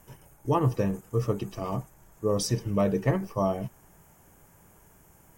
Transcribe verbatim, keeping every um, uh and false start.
One of them, with a guitar, were sitting by the campfire.